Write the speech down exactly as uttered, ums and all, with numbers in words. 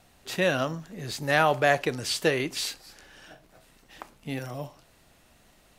Tim is now back in the States, you know,